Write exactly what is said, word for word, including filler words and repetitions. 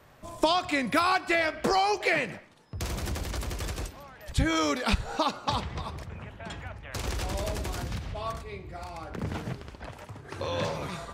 Fucking goddamn broken! Dude! Oh my fucking god. Oh.